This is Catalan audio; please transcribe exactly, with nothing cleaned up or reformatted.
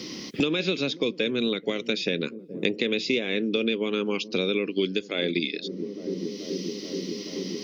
Només els escoltem en la quarta escena, en què Messiaen dona bona mostra de l'orgull de fra Elies.